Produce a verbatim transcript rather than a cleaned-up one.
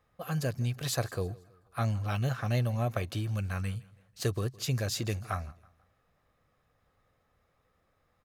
आनजादनि प्रेसारखौ आं लानो हानाय नङा बायदि मोन्नानै जोबोद जिंगा सिदों आं।